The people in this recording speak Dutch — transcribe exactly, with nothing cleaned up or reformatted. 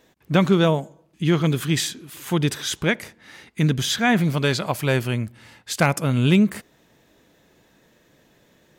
Dank u wel, Jurgen de Vries, voor dit gesprek. In de beschrijving van deze aflevering staat een link